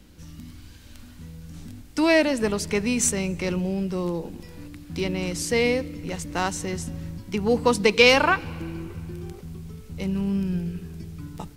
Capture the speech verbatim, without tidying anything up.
Tú eres de los que dicen que el mundo tiene sed y hasta haces dibujos de guerra en un